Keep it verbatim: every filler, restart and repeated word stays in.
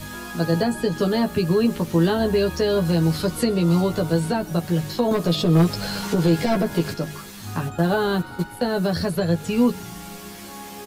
בגדה סרטוני הפיגועים פופולריים ביותר והם מופצים במהירות הבזק בפלטפורמות השונות ובעיקר בטיקטוק. ההדרה, התפוצה והחזרתיות